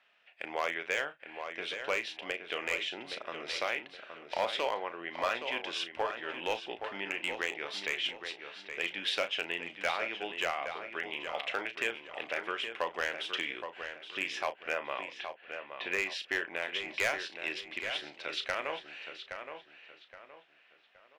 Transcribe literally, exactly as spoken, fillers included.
And while you're there, and while you're there's there, a place to make donations on the site. On the also, site. I want to remind also, you to support your local support community your local radio stations. Radio stations. They do such an invaluable job of bringing alternative and diverse programs to you. Please help them out. Today's Spirit in Action guest is Peterson Toscano.